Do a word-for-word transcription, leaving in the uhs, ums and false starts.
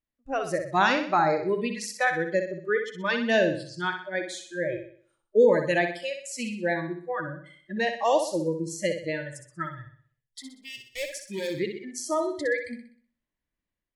Suppose that by and by it will be discovered that the bridge of my nose is not quite straight, or that I can't see round the corner, and that also will be set down as a crime, to be expiated in solitary con-